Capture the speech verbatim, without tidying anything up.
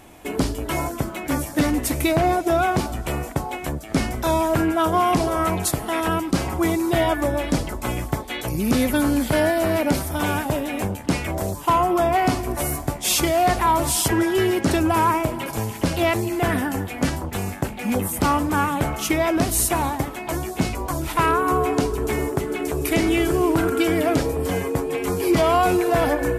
We've been together a long, long time. We never even had a fight. Always shared our sweet delight. And now you found my jealous side. How can you give your love